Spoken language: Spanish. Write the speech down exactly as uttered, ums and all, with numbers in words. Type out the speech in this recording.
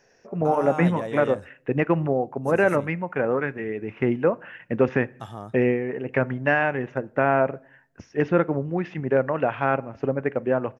Como la Ah, misma, ya, ya, claro, ya. tenía como, como Sí, sí, eran los sí. mismos creadores de, de Halo, entonces Ajá. eh, el caminar, el saltar, eso era como muy similar, ¿no? Las armas, solamente cambiaban los